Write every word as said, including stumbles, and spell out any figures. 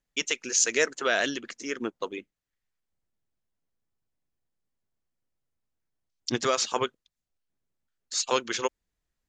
نيتك للسجاير بتبقى اقل بكتير من الطبيعي. انت بقى اصحابك اصحابك بيشربوا؟